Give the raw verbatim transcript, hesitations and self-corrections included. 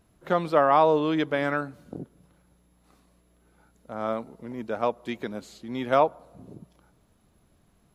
Here comes our Hallelujah banner. Uh, we need to help Deaconess. You need help?